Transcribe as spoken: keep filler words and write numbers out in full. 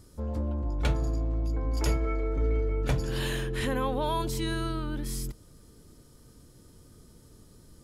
And I want you to stay.